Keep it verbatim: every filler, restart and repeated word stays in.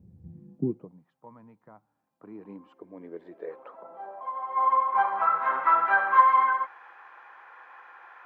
kulturnih spomenika pri Rimskom univerzitetu.